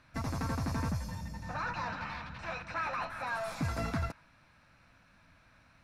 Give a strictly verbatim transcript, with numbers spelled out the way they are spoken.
Welcome to Twilight Zone.